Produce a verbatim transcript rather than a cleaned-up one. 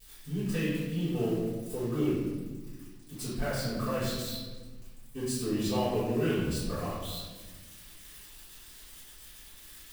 You take evil for good. It's a passing crisis. It's the result of awareness, perhaps.